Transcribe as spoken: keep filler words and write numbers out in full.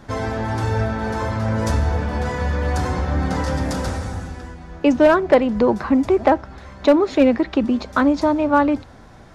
इस दौरान करीब दो घंटे तक जम्मू श्रीनगर के बीच आने जाने वाले